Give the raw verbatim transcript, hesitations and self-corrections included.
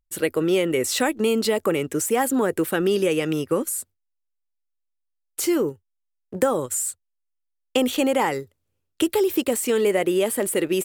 ¿Recomiendes Shark Ninja con entusiasmo a tu familia y amigos? dos. dos. En general, ¿qué calificación le darías al servicio